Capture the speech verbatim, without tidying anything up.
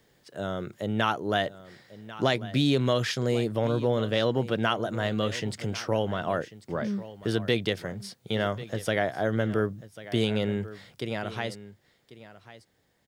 um, and not let, um, and not like, let, be emotionally like, vulnerable be and available, but not let my emotions control my art. Right. Mm-hmm. There's a big difference, you know? It's like I, I remember being in, getting out of high school.